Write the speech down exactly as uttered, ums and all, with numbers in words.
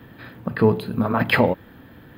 まあ、共通、まあまあ共